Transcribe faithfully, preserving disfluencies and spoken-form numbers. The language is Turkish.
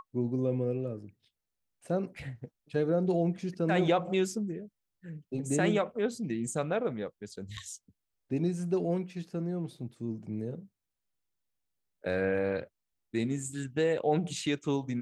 Google'lamaları lazım. Sen çevrende on kişi Sen tanıyor. yapmıyorsun diye. Sen Deniz, yapmıyorsun diye. İnsanlar da mı yapmıyor sanıyorsun? Denizli'de on kişi tanıyor musun Tuğul dinleyen? Ee, Denizli'de on kişiye Tuğul